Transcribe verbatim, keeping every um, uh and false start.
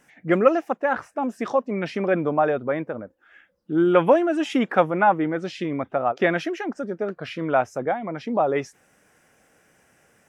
גם לא לפתח סתם שיחות עם נשים רנדומליות באינטרנט. לבוא עם איזושהי כוונה ועם איזושהי מטרה. כי אנשים שהם קצת יותר קשים להשגה הם אנשים בעלי